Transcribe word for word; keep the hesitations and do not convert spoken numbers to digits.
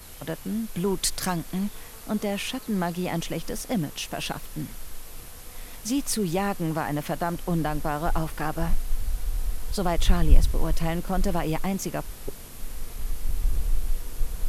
Blut tranken und der Schattenmagie ein schlechtes Image verschafften. Sie zu jagen war eine verdammt undankbare Aufgabe. Soweit Charlie es beurteilen konnte, war ihr einziger